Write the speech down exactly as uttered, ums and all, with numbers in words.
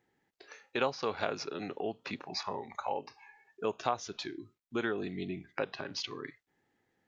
It also has an old people's home called Iltasatu, literally meaning bedtime story.